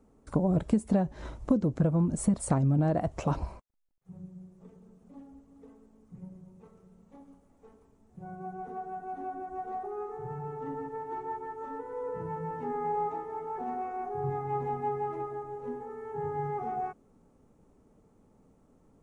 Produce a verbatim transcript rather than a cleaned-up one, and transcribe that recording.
orkestra pod upravom Sir Simona Rattla.